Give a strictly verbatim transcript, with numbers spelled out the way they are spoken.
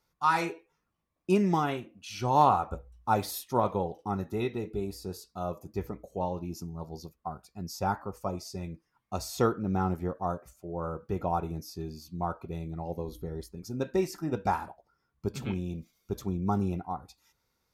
I, in my job, I struggle on a day-to-day basis of the different qualities and levels of art and sacrificing a certain amount of your art for big audiences, marketing, and all those various things. And the, basically the battle between, mm-hmm. between money and art.